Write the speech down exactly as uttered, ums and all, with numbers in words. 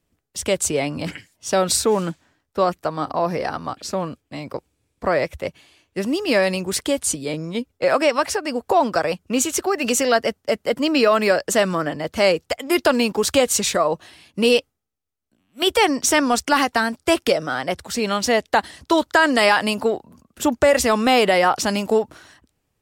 Sketsijengi. Se on sun tuottama, ohjaama, sun niinku projekti. Jos nimi on jo niinku Sketsijengi, okei, okay, vaikka sä oot niinku konkari, niin sit se kuitenkin sillä, että et, et, et nimi on jo semmonen, että hei, t- nyt on niinku sketsishow, niin miten semmoista lähdetään tekemään, että kun siinä on se, että tuut tänne ja niinku sun perse on meidän ja sä niinku